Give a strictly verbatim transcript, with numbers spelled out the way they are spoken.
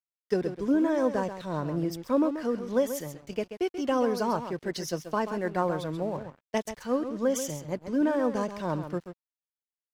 Go to Blue Nile dot com and use promo code LISTEN to get fifty dollars off your purchase of five hundred dollars or more. That's code LISTEN at Blue Nile dot com for